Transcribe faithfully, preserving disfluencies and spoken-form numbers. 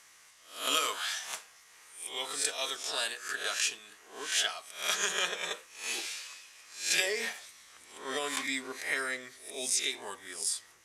Hello. Welcome to Other Planet Production Workshop. Today, we're going to be repairing old skateboard wheels.